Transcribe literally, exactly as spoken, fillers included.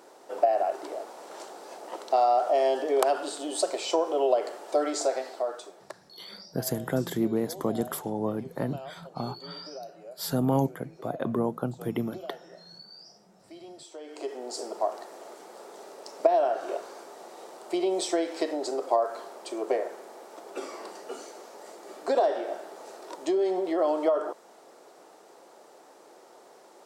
a bad idea. Uh, and it would have just, just like a short little like thirty second cartoon. The central three bays project forward and are surmounted by a broken pediment. Feeding stray kittens in the park. Bad idea. Feeding stray kittens in the park to a bear. Good idea. Doing your own yard work.